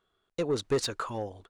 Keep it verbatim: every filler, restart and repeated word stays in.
It was bitter cold.